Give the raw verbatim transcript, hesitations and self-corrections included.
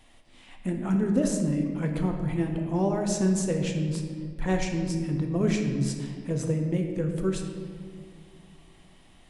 And under this name, I comprehend all our sensations, passions, and emotions as they make their first